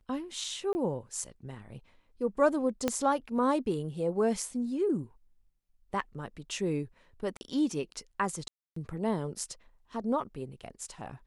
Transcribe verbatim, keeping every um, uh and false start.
"I'm sure," said Mary, "your brother would dislike my being here worse than you." That might be true, but the edict, as it had been pronounced, had not been against her.